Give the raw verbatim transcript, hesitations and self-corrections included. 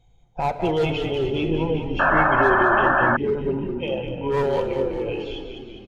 Population is evenly distributed in urban and rural areas.